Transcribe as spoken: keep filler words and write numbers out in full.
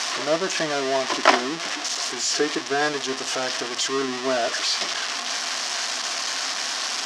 Another thing I want to do is take advantage of the fact that it's really wet